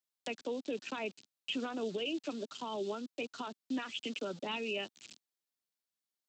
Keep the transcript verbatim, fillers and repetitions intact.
like also tried to run away from the car once their car smashed into a barrier.